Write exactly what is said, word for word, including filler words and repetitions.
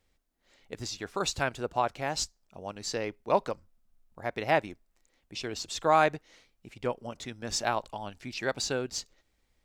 If this is your first time to the podcast, I want to say welcome. We're happy to have you. Be sure to subscribe if you don't want to miss out on future episodes.